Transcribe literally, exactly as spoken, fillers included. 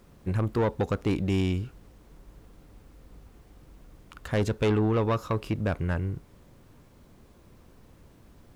ทำตัวปกติดีใครจะไปรู้แล้วว่าเขาคิดแบบนั้น